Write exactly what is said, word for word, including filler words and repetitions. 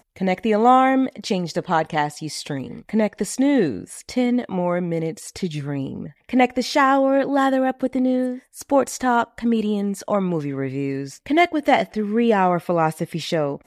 Connect the alarm, change the podcast you stream. Connect the snooze, ten more minutes to dream. Connect the shower, lather up with the news, sports talk, comedians, or movie reviews. Connect with that three-hour philosophy show